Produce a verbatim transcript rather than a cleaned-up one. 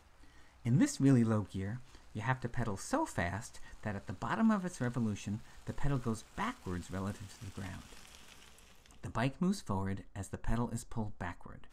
In this really low gear, you have to pedal so fast that at the bottom of its revolution, the pedal goes backwards relative to the ground. The bike moves forward as the pedal is pulled backward.